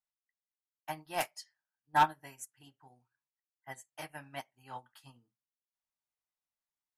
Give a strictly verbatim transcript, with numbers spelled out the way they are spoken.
And yet none of these people has ever met the old king.